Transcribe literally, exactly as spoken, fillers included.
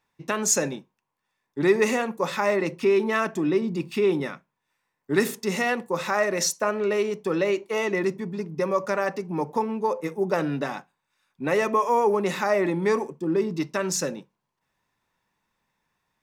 Tanzania, rewi hen ko hayre Kenya to leydi Kenya, refti hen ko hayre Stanley to leyɗele Republic Democratic mo Congo e Uganda. Nayaba o woni hayre Meru to leydi Tanzania.